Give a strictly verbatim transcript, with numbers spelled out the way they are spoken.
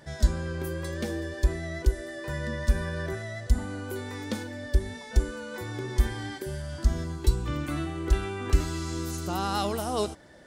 สาวเล่า